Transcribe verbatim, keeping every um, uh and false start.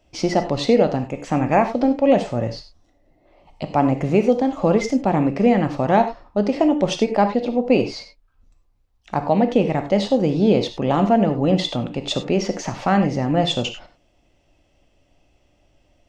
Εσείς αποσύρωταν και ξαναγράφονταν πολλές φορές. Επανεκδίδονταν χωρίς την παραμικρή αναφορά ότι είχαν αποστεί κάποια τροποποίηση. Ακόμα και οι γραπτές οδηγίες που λάμβανε ο Winston και τις οποίες εξαφάνιζε αμέσως